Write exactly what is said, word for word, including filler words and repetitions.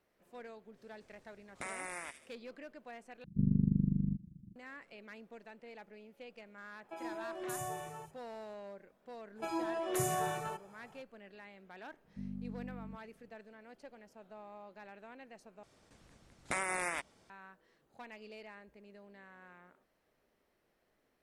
Foro Cultural Tres Taurinos, que yo creo que puede ser la eh, más importante de la provincia y que más trabaja por, por luchar por la tauromaquia y ponerla en valor. Y bueno, vamos a disfrutar de una noche con esos dos galardones, de esos dos. Juan Aguilera han tenido una